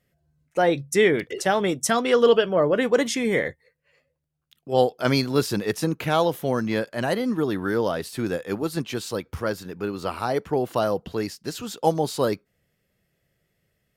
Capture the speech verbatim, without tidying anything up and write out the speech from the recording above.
Like, dude, tell me, tell me a little bit more. What did, what did you hear? Well, I mean, listen, it's in California, and I didn't really realize, too, that it wasn't just, like, president, but it was a high-profile place. This was almost like